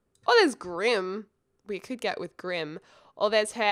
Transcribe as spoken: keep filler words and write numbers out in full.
Oh, there's Grim. We could get with Grim. Or there's her